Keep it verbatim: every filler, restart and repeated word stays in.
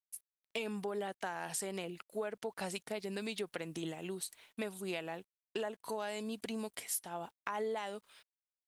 embolatadas en el cuerpo, casi cayéndome, y yo prendí la luz. Me fui a la, la alcoba de mi primo que estaba al lado,